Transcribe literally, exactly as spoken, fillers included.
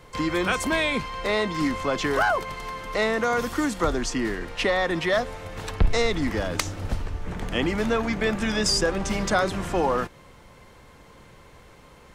Steven. That's me. And you, Fletcher. Woo! And are the Cruz brothers here, Chad and Jeff, and you guys. And even though we've been through this seventeen times before,